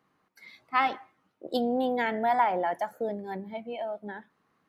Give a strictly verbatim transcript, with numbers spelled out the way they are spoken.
ถ้าอิงมีงานเมื่อไหร่แล้วจะคืนเงินให้พี่เอิร์กนะ